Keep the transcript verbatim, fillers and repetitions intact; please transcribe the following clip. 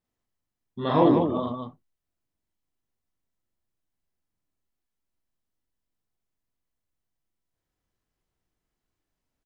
ما هو اه اه